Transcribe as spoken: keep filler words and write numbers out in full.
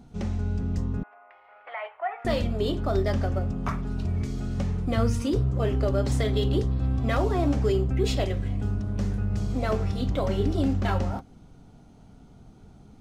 Likewise, I will make all the kebab. Now see, all kebabs are ready. Now I am going to shallow fry. Now heat oil in tawa.